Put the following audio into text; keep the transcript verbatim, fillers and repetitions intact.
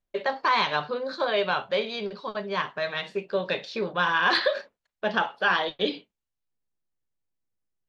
แต่แปลกอะเพิ่งเคยแบบได้ยินคนอยากไปเม็กซิโกกับคิวบาประทับใจ